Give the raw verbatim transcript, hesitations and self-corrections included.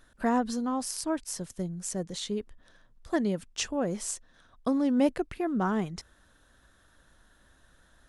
"Crabs and all sorts of things," said the sheep. "Plenty of choice. Only make up your mind."